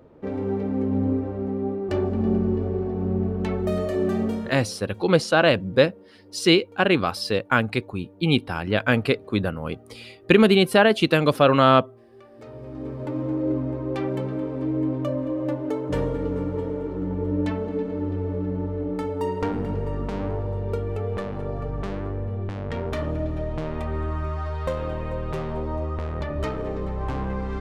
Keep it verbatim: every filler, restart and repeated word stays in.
Essere come sarebbe se arrivasse anche qui in Italia, anche qui da noi. Prima di iniziare ci tengo a fare una